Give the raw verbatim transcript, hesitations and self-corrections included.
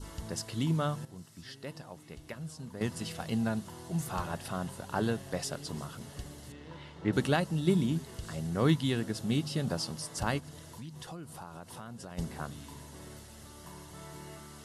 das Klima und wie Städte auf der ganzen Welt sich verändern, um Fahrradfahren für alle besser zu machen. Wir begleiten Lilly, ein neugieriges Mädchen, das uns zeigt, wie toll Fahrradfahren sein kann.